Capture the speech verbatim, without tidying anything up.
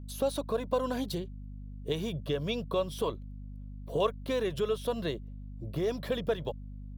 ବିଶ୍ୱାସ କରିପାରୁ ନାହିଁ ଯେ ଏହି ଗେମିଂ କନସୋଲ୍ ଫୋର୍ କେ ରେଜୋଲ୍ୟୁସନ୍‌ରେ ଗେମ୍ ଖେଳିପାରିବ।